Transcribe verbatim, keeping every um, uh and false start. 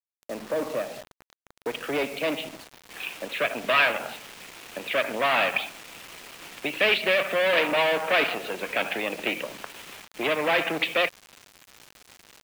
and protest, which create tensions and threaten violence and threaten lives. We face, therefore, a moral crisis as a country and a people. We have a right to expect